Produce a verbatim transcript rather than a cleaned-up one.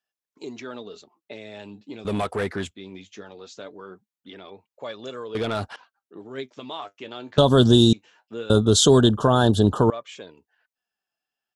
in journalism. And, you know, the muckrakers being these journalists that were, you know, quite literally going to rake the muck and uncover the, the, the sordid crimes and corruption.